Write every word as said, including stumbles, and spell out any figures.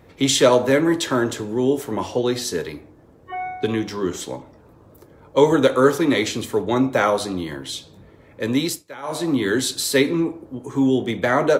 He shall then return to rule from a holy city, the New Jerusalem, over the earthly nations for one thousand years. And these thousand years, Satan, who will be bound up